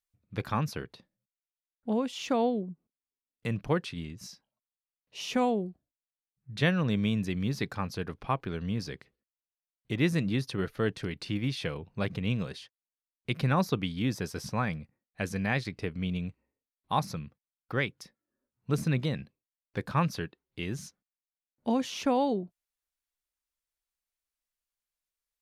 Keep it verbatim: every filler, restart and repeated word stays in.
The concert. O show. In Portuguese, show generally means a music concert of popular music. It isn't used to refer to a T V show like in English. It can also be used as a slang, as an adjective meaning awesome, great. Listen again. The concert is O show.